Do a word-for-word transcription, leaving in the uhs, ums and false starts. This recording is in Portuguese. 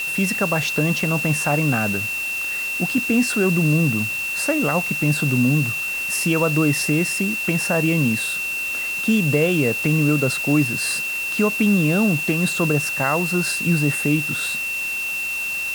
Física bastante é não pensar em nada. O que penso eu do mundo? Sei lá o que penso do mundo. Se eu adoecesse, pensaria nisso. Que ideia tenho eu das coisas? Que opinião tenho sobre as causas e os efeitos?